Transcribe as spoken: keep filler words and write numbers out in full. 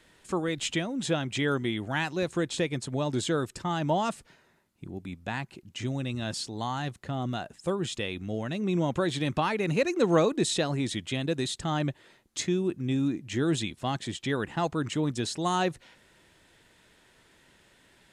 For Rich Jones, I'm Jeremy Ratliff. Rich taking some well-deserved time off. He will be back joining us live come Thursday morning. Meanwhile, President Biden hitting the road to sell his agenda, this time to New Jersey. Fox's Jared Halpern joins us live.